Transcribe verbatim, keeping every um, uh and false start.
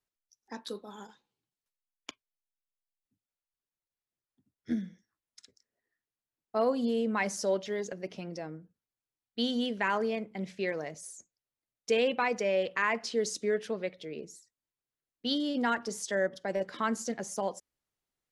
Abdu'l-Baha. O ye my soldiers of the kingdom, be ye valiant and fearless. Day by day add to your spiritual victories. Be ye not disturbed by the constant assaults